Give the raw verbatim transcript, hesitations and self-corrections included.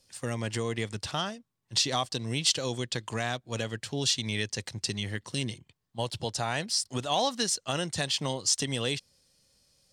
for a majority of the time, and she often reached over to grab whatever tool she needed to continue her cleaning multiple times. With all of this unintentional stimulation,